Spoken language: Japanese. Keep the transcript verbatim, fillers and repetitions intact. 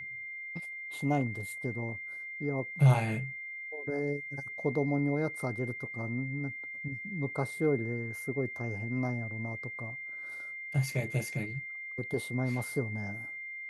しないんですけど、いや、はい。これ、子供におやつあげるとか、ん昔よりすごい大変なんやろなとか、確かに確かに。言ってしまいますよね。